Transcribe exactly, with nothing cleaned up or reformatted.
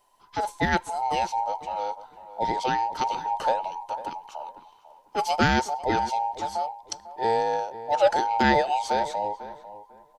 这四个字没有什么功能，我们声音它就很可怜的感觉。那其他是关心就是，呃，我觉得可能大家有一些时候，